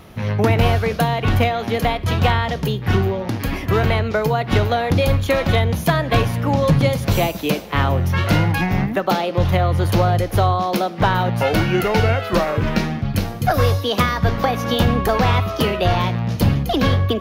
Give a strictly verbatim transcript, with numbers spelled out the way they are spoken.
When everybody tells you that you gotta be cool, remember what you learned in church and Sunday school. Just check it out. Mm-hmm. The Bible tells us what it's all about. Oh, you know that's right. So if you have a question, go ask your dad, and he can